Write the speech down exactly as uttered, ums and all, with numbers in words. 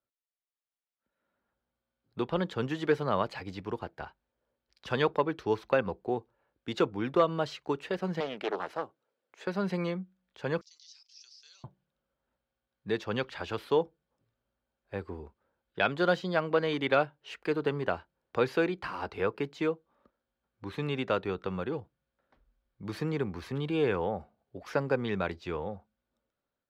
노파는 전주집에서 나와 자기 집으로 갔다. 저녁밥을 두어 숟갈 먹고 미처 물도 안 마시고 최 선생에게로 가서 최 선생님, 저녁 진지 잡수셨어요? 내 저녁 자셨소? 에구, 얌전하신 양반의 일이라 쉽게도 됩니다. 벌써 일이 다 되었겠지요? 무슨 일이 다 되었단 말이오? 무슨 일은 무슨 일이에요? 옥상감 일 말이지요.